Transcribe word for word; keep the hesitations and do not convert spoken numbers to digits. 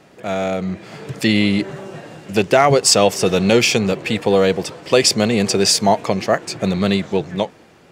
Um, the The DAO itself, so the notion that people are able to place money into this smart contract and the money will not